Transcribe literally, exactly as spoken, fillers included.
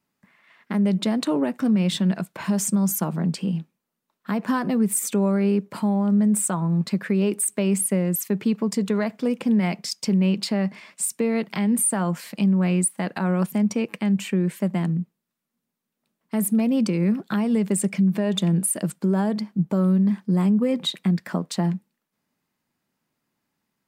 and the gentle reclamation of personal sovereignty. I partner with story, poem, and song to create spaces for people to directly connect to nature, spirit, and self in ways that are authentic and true for them. As many do, I live as a convergence of blood, bone, language, and culture.